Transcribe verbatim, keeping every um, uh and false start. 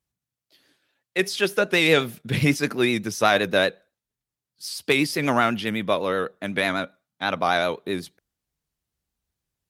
It's just that they have basically decided that spacing around Jimmy Butler and Bam Adebayo is